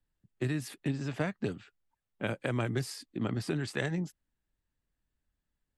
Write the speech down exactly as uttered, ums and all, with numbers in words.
It is it is effective. Uh, am I mis am I misunderstanding